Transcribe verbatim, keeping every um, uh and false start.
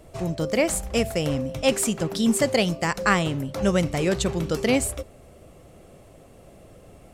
punto tres F M, Éxito quince treinta A M, noventa y ocho punto tres